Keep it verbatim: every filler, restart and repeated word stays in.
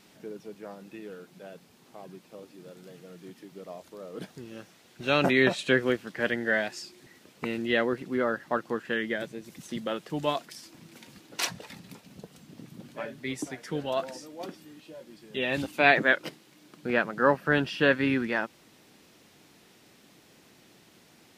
Because it's a John Deere, that probably tells you that it ain't going to do too good off-road. Yeah. John Deere is strictly for cutting grass. And yeah, we're, we are hardcore shredder guys, as you can see by the toolbox. By the beastly toolbox. Yeah, and the fact that we got my girlfriend's Chevy, we got